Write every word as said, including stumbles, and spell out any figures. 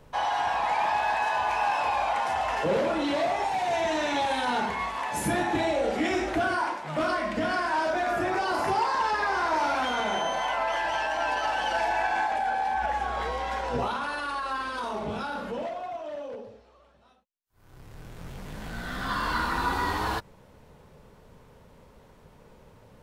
Oh yeah! C'était Rita Baga avec ses danseurs! Wow! Bravo!